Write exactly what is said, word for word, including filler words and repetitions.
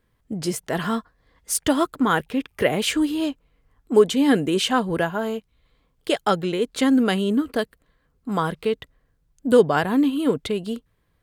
جس طرح stock market crash ہوئی ہے، مجھے اندیشہ ہو رہا ہے کہ اگلے چند مہینوں تک مارکیٹ دوبارہ نہیں اٹھے گی۔